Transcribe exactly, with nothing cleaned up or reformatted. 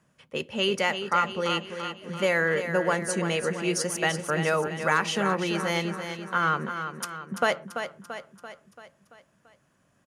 They pay debt promptly. They're the ones who may refuse to spend for no rational reason. Um, but but but but but but.